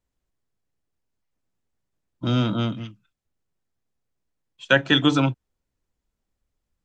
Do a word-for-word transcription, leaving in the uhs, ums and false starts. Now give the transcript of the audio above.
امم شكل جزء من